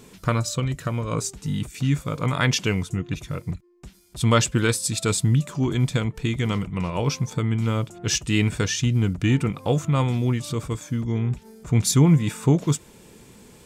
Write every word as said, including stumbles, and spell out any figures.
Panasonic-Kameras die Vielfalt an Einstellungsmöglichkeiten. Zum Beispiel lässt sich das Mikro intern pegeln, damit man Rauschen vermindert. Es stehen verschiedene Bild- und Aufnahmemodi zur Verfügung. Funktionen wie Fokus